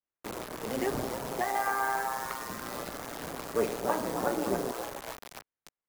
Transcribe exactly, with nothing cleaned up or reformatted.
Wait, what? What are you doing?